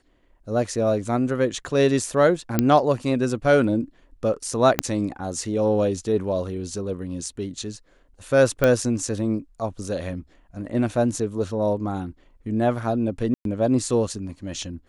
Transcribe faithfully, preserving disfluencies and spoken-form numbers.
Alexei Alexandrovich cleared his throat and, not looking at his opponent, but selecting, as he always did while he was delivering his speeches, the first person sitting opposite him, an inoffensive little old man who never had an opinion of any sort in the commission,